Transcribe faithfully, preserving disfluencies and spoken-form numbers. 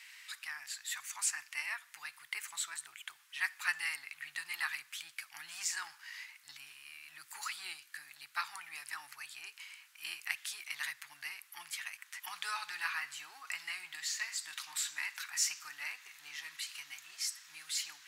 quinze sur France Inter pour écouter Françoise Dolto. Jacques Pradel lui donnait la réplique en lisant les, le courrier que les parents lui avaient envoyé et à qui elle répondait en direct. En dehors de la radio, elle n'a eu de cesse de transmettre à ses collègues, les jeunes psychanalystes, mais aussi aux